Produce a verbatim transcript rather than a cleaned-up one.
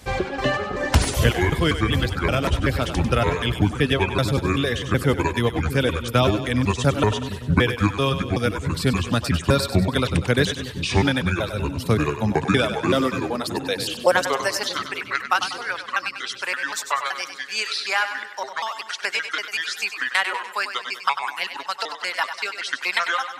El juez investigará las quejas contra el juez que lleva el caso del ex jefe operativo policial en Estado en unos charlos vertió todo tipo de reflexiones machistas como que las mujeres son enemigas de la custodia compartida. Carlos, buenas tardes. Buenas tardes. Es el primer paso en los trámites previos para decidir si hay o no expediente disciplinario. Fue el promotor de la acción disciplinaria